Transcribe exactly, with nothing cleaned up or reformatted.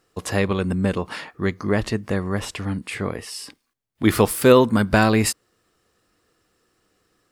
table in the middle regretted their restaurant choice. We fulfilled my belly